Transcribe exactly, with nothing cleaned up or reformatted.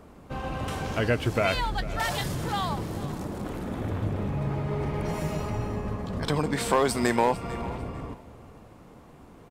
I got your back. I don't want to be frozen anymore.